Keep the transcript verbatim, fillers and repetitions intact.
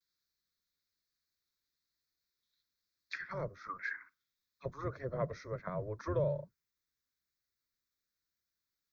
K-pop 是个啥？啊，不是 K-pop 是个啥？我知道。